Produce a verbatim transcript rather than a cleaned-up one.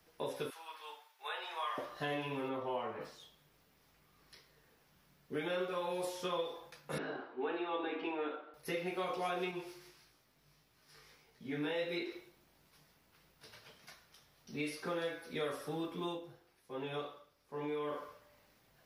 of the photo when you are hanging on a harness. Remember also, when you are making a technical climbing, you maybe disconnect your foot loop from your, from your